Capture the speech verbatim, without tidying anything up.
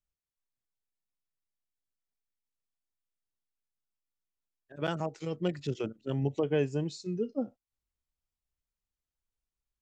Ya ben hatırlatmak için söyledim. Sen mutlaka izlemişsindir de.